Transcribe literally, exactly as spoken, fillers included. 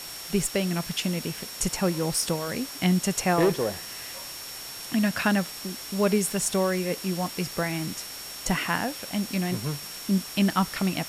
this being an opportunity for, to tell your story and to tell, Hugely. you know, kind of what is the story that you want this brand to have. And, you know, mm-hmm. in, in upcoming ep-